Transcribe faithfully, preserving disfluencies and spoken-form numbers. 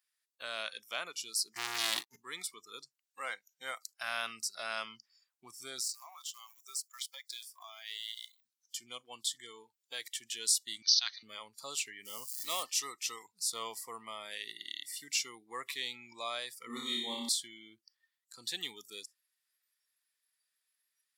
uh, advantages it brings with it. Right, yeah. And um, with this knowledge now, with this perspective, I do not want to go back to just being stuck in my own culture, you know? No, true, true. So for my future working life, I really mm. want to continue with this.